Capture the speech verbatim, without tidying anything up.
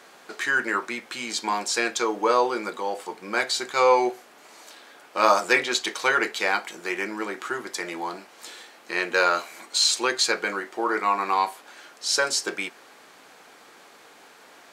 appeared near B P's Monsanto well in the Gulf of Mexico. Uh, they just declared it capped. They didn't really prove it to anyone. And uh, slicks have been reported on and off since the B P.